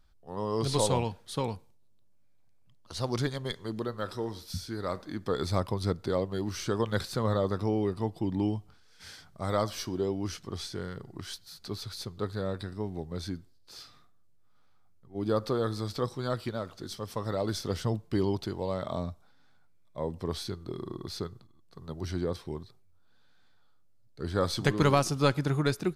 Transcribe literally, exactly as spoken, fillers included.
Nebo solo. solo. solo. Samozřejmě my, my budeme jako si hrát i P S H koncerty, ale my už jako nechceme hrát takovou jako kudlu a hrát všude, už prostě, už to se chceme tak nějak jako omezit. Nebo udělat to jak zase trochu nějak jinak. Teď jsme fakt hráli strašnou pilu, ty vole, a, a prostě se to nemůže dělat furt. Takže já si tak budu... pro vás je to taky trochu destruktivní.